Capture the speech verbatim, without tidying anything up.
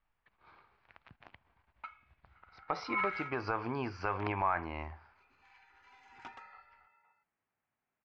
Спасибо тебе за вниз за внимание.